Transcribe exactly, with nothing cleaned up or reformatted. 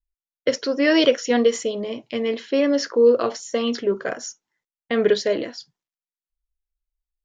Estudió dirección de cine en el Film School of Saint Lucas, en Bruselas.